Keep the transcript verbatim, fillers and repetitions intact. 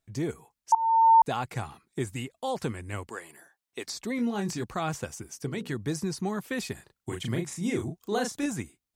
do. dot com is the ultimate no-brainer. It streamlines your processes to make your business more efficient, which makes you less busy.